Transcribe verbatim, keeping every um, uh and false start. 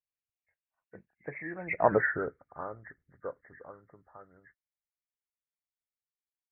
The, the humans on the ship and the Doctor's own companions